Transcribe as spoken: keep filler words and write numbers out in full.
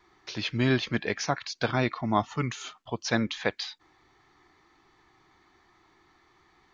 Milch mit exakt drei Komma fünf Prozent Fett.